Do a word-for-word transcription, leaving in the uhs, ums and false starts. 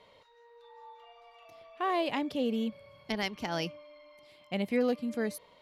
Hi, I'm Katie. And I'm Kelly. And if you're looking for a